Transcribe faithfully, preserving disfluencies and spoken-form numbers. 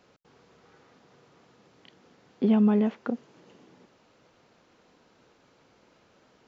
я малявка